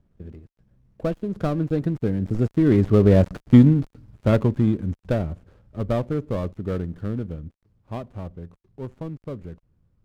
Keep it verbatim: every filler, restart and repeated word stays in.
activities. Questions, Comments, and Concerns is a series where we ask students, faculty, and staff about their thoughts regarding current events, hot topics, or fun subjects